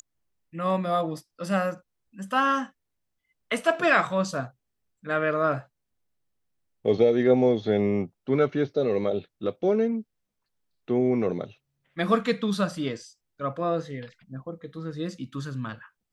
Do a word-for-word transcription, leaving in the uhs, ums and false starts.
No me va a gustar. O sea, está, está pegajosa, la verdad. O sea, digamos, en una fiesta normal, la ponen, tú normal. Mejor que Tusa así es. Te lo puedo decir. Mejor que Tusa así es y Tusa es mala.